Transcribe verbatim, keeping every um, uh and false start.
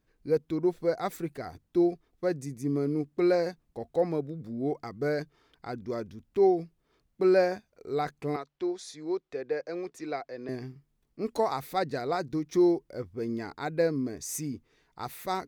ɣetoɖoƒe Afrika to ƒe didimenu kple kɔkɔme bubuwo abe Aduadu to kple Lakla to siwo te ɖe eŋuti la ene. Ŋkɔ Afaja la do tso eʋenya aɖe me si afã